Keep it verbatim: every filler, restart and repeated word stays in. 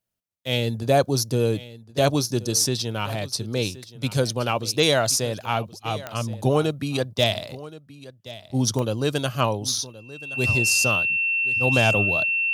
And that was the that was the decision I had to make, because when I was there, I said I, I I'm going to be a dad who's going to live in the house with his son, no matter what.